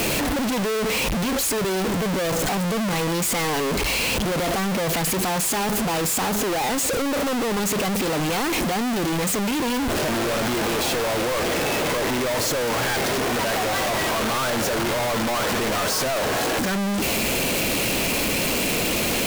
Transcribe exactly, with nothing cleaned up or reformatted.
berjudul Deep City, The Birth of the Mighty Sound. Dia datang ke festival South by Southwest untuk mempromosikan filmnya dan dirinya sendiri. We want to be able to show our work, but we also have to keep in the back of our minds that we are marketing ourselves. Kami